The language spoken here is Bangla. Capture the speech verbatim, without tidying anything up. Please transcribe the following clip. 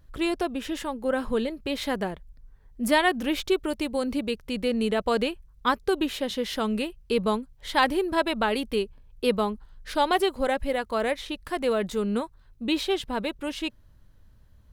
ক্রিয়তা বিশেষজ্ঞরা হলেন পেশাদার, যাঁরা দৃষ্টি প্রতিবন্ধী ব্যক্তিদের নিরাপদে, আত্মবিশ্বাসের সঙ্গে এবং স্বাধীনভাবে বাড়িতে এবং সমাজে ঘোরাফেরা করার শিক্ষা দেওয়ার জন্য বিশেষভাবে প্রশিক্ষ